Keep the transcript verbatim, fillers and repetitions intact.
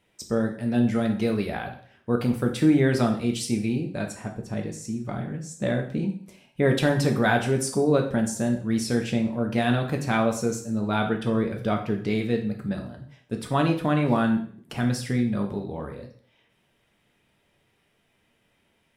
and then joined Gilead, working for two years on H C V, that's hepatitis C virus therapy. He returned to graduate school at Princeton, researching organocatalysis in the laboratory of Doctor David McMillan, the twenty twenty-one Chemistry Nobel Laureate.